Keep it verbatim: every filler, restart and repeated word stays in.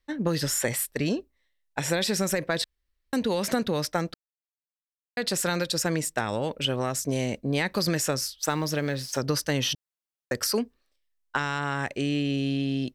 boli to sestry a strašne som sa im páčila, ostan tu, ostan tu, ostan tu. Najväčšia sranda, čo sa mi stalo, že vlastne nejako sme sa, samozrejme, sa dostaneš do sexu a i